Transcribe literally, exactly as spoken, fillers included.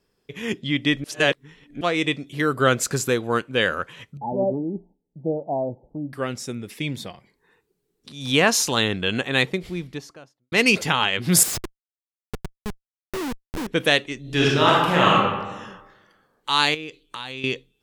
You didn't say why you didn't hear grunts because they weren't there. I agree. There are three grunts in the theme song. Yes, Landon, and I think we've discussed many times that that it does not count. I I